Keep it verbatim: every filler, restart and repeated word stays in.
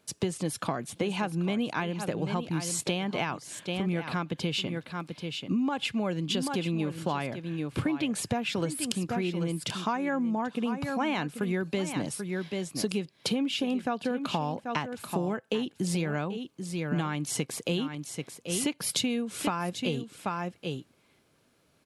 business cards. They business have many cards. items have that will help you stand out stand from your competition. From your competition. Much more than just, giving you, giving you a flyer. Printing specialists Printing can create an entire marketing entire plan, for, your plan for your business. So give Tim Shanefelter a call at four eight zero, nine six eight, six two five eight.